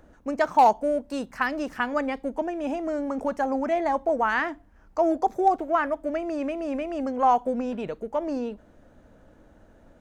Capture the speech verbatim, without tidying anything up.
มึงจะขอกูกี่ครั้งกี่ครั้งวันนี้กูก็ไม่มีให้มึงมึงควรจะรู้ได้แล้วปะวะกูก็พูดทุกวันว่ากูไม่มีไม่มีไม่มีมึงรอกูมีดิเดี๋ยวกูก็มี